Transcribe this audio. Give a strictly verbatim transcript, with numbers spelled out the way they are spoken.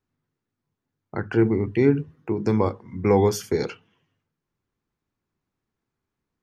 Attributed to the blogosphere.